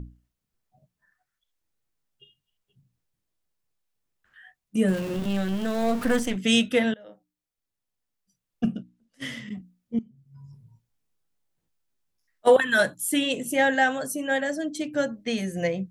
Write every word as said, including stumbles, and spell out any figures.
Dios mío, no, crucifíquenlo. O bueno, sí, sí hablamos, si no eras un chico Disney.